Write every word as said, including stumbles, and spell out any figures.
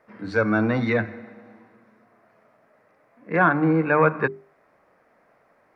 زمنية، يعني لو ادت